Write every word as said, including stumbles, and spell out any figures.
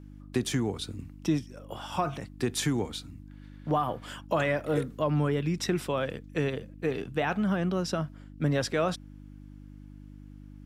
Det er tyve år siden. Det, hold da. Det er tyve år siden. Wow. Og, jeg, og, og må jeg lige tilføje, øh, øh, verden har ændret sig, men jeg skal også